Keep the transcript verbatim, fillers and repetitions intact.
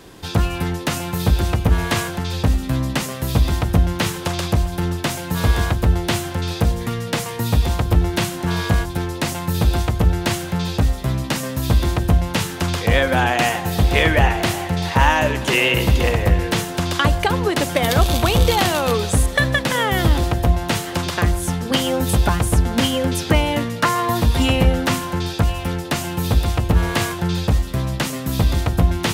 Here I am, here I am, how do you do? I come with a pair of windows. Bus wheels, bus wheels, where are you?